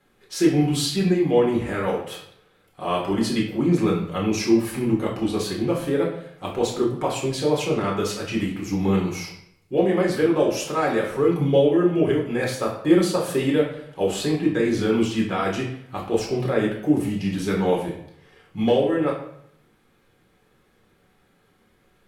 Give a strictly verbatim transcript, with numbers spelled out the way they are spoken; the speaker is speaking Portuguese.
Segundo o Sydney Morning Herald, a polícia de Queensland anunciou o fim do capuz na segunda-feira após preocupações relacionadas a direitos humanos. O homem mais velho da Austrália, Frank Mower, morreu nesta terça-feira aos cento e dez anos de idade após contrair covid dezenove. Mower na